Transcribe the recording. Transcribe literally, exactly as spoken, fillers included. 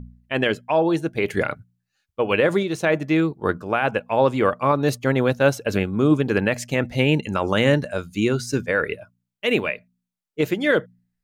And there's always the Patreon. But whatever you decide to do, we're glad that all of you are on this journey with us as we move into the next campaign in the land of Vio Severia. Anyway, if in your